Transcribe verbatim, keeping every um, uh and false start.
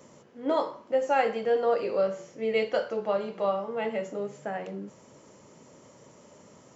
nope that's why I didn't know it was related to volleyball mine has no sign